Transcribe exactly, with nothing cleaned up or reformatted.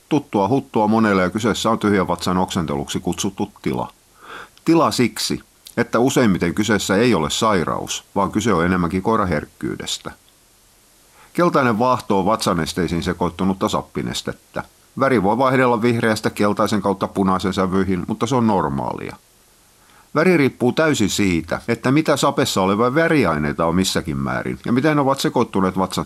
Tuttua huttua monelle ja kyseessä on tyhjän vatsan oksenteluksi kutsuttu tila. Tila siksi, että useimmiten kyseessä ei ole sairaus, vaan kyse on enemmänkin koiraherkkyydestä. Keltainen vaahto on vatsanesteisiin sekoittunutta sappinestettä. Väri voi vaihdella vihreästä keltaisen kautta punaisen sävyihin, mutta se on normaalia. Väri riippuu täysin siitä, että mitä sapessa olevia väriaineita on missäkin määrin ja miten ne ovat sekoittuneet vatsan